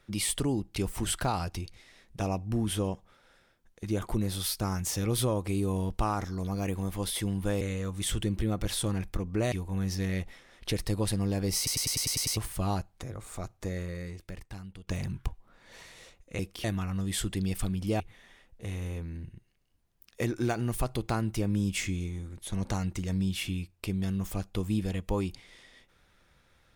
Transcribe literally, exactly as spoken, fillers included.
distrutti, offuscati dall'abuso di alcune sostanze. Lo so che io parlo magari come fossi un ve, ho vissuto in prima persona il problema, come se certe cose non le avessi l'ho fatte, le ho fatte per tanto tempo, e che ma l'hanno vissuto i miei familiari, e, e l'hanno fatto tanti amici, sono tanti gli amici che mi hanno fatto vivere poi